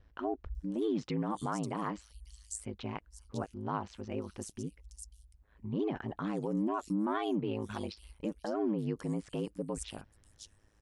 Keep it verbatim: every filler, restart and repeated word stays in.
"Oh, please do not mind us," said Jack, who at last was able to speak. "Nina and I will not mind being punished if only you can escape the butcher."